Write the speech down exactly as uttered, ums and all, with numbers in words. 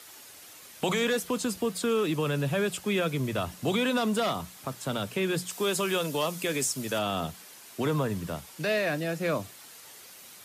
목요일의 스포츠 스포츠, 이번에는 해외 축구 이야기입니다. 목요일의 남자 박찬아 케이비에스 축구 해설위원과 함께하겠습니다. 오랜만입니다. 네, 안녕하세요.